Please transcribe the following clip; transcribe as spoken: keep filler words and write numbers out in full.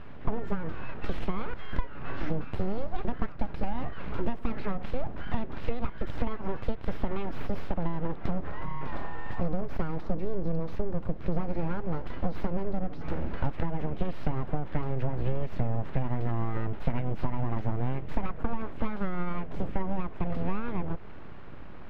On va tout faire, remplir le porte-clés, descendre rempli, et puis la petite fleur remplie qui se met aussi sur le manteau. Et donc ça introduit une dimension beaucoup plus agréable au sommet de l'hôpital. Offrir des gentils, c'est un peu offrir une joie de vie, c'est offrir une, un petit rayon de soleil dans la journée. C'est la première fleur euh, qui fleurit après l'hiver.